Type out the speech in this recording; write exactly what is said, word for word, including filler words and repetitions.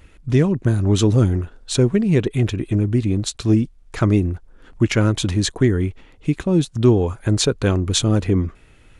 The old man was alone, so when he had entered in obedience to the "come in," which answered his query, he closed the door and sat down beside him.